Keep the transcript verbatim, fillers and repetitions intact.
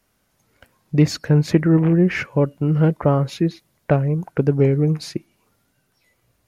This considerably shortened her transit time to the Bering Sea.